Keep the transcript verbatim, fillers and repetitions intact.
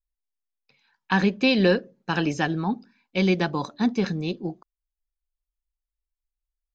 Arrêtée le par les Allemands, elle est d'abord internée au